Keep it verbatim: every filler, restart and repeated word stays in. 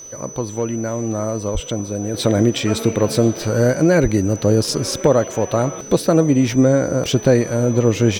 Pozwoli nam na zaoszczędzenie co najmniej trzydzieści procent energii. No to jest spora kwota. Postanowiliśmy przy tej drożyźnie